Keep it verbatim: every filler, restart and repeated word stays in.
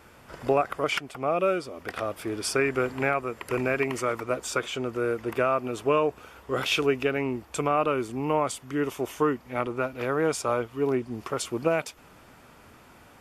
Black Russian tomatoes, oh, a bit hard for you to see, but now that the netting's over that section of the, the garden as well, we're actually getting tomatoes, nice beautiful fruit out of that area, so really impressed with that.